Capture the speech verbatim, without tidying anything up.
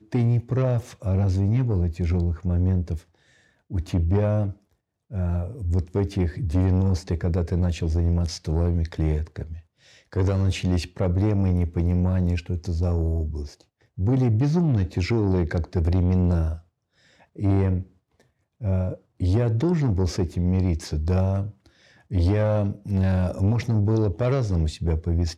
Ты не прав. А разве не было тяжелых моментов у тебя э, вот в этих девяностые, когда ты начал заниматься стволовыми клетками, когда начались проблемы и непонимание, что это за область? Были безумно тяжелые как-то времена. И э, я должен был с этим мириться, да. Я, э, можно было по-разному себя повести.